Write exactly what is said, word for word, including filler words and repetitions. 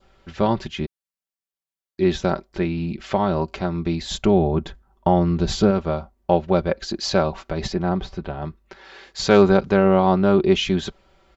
advantage is that the file can be stored on the server of WebEx itself, based in Amsterdam, so that there are no issues